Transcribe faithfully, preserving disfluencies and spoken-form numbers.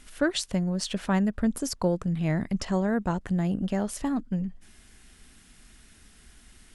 first thing was to find the Princess Goldenhair and tell her about the Nightingale's Fountain.